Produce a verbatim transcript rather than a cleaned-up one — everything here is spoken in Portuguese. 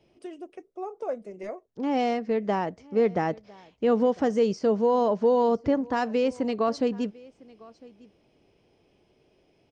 do que plantou, entendeu? É verdade, verdade. Eu vou fazer isso. Eu vou, vou tentar ver esse negócio aí de